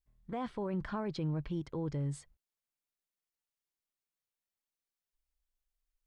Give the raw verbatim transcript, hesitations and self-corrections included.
therefore encouraging repeat orders.